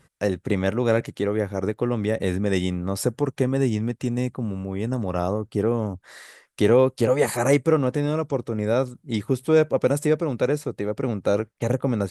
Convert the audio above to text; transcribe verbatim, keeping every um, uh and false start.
El primer lugar al que quiero viajar de Colombia es Medellín. No sé por qué Medellín me tiene como muy enamorado. Quiero, quiero, quiero viajar ahí, pero no he tenido la oportunidad. Y justo apenas te iba a preguntar eso, te iba a preguntar qué recomendaciones